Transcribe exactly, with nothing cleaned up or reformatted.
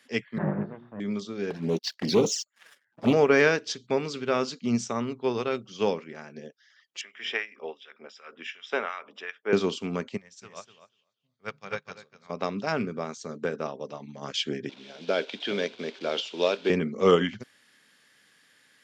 Ekmek suyumuzu verelim çıkacağız. Ama oraya çıkmamız birazcık insanlık olarak zor yani. Çünkü şey olacak mesela düşünsene abi Jeff Bezos'un makinesi var ve para kazanıyor. Adam der mi ben sana bedavadan maaş vereyim yani. Der ki tüm ekmekler sular benim öl.